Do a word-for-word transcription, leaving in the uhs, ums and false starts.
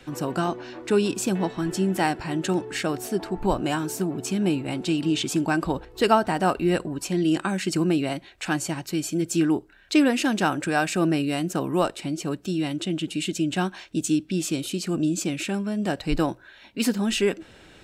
走高，周一现货黄金在盘中首次突破每盎司五千美元这一历史性关口，最高达到约五千零二十九美元，创下最新的纪录。这一轮上涨主要受美元走弱、全球地缘政治局势紧张以及避险需求明显升温的推动。与此同时，